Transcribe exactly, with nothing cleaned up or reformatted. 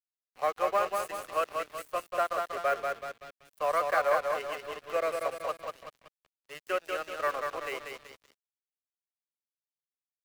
ଭଗବାନ ସିଂହ ନିଃସନ୍ତାନ ଥିବାରୁ ସରକାର ଏହି ଦୁର୍ଗର ସମ୍ପତ୍ତି ନିଜ ନିୟନ୍ତ୍ରଣକୁ ନେଇଥିଲେ।